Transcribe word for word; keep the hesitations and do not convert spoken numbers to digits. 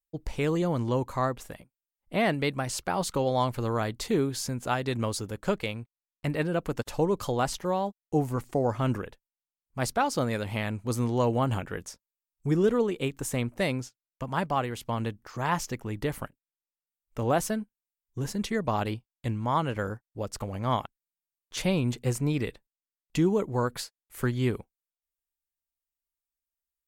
paleo and low-carb thing, and made my spouse go along for the ride too since I did most of the cooking, and ended up with a total cholesterol over four hundred. My spouse, on the other hand, was in the low one hundreds. We literally ate the same things, but my body responded drastically different. The lesson? Listen to your body and monitor what's going on. Change is needed. Do what works for you.